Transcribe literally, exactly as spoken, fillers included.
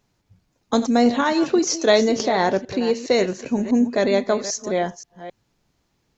Ond mae rhai rhwystrau yn eu lle ar y prif ffyrdd rhwng Hwngari ac Awstria.